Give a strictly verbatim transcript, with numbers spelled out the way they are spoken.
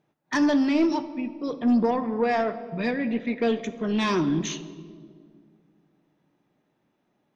and the name of people involved were very difficult to pronounce.